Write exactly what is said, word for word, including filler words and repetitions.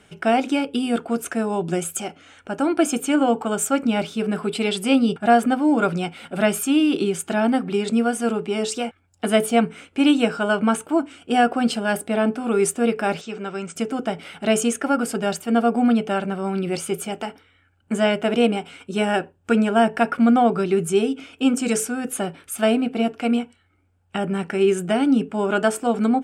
Калья и Иркутской области. Потом посетила около сотни архивных учреждений разного уровня в России и странах ближнего зарубежья. Затем переехала в Москву и окончила аспирантуру историко-архивного института Российского государственного гуманитарного университета. За это время я поняла, как много людей интересуются своими предками. Однако изданий по родословному